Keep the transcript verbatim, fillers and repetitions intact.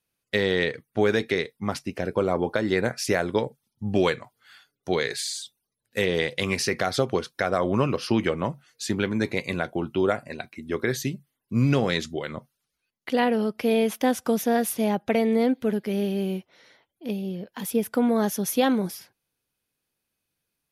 eh, puede que masticar con la boca llena sea algo bueno. Pues eh, en ese caso, pues cada uno lo suyo, ¿no? Simplemente que en la cultura en la que yo crecí no es bueno. Claro, que estas cosas se aprenden porque eh, así es como asociamos.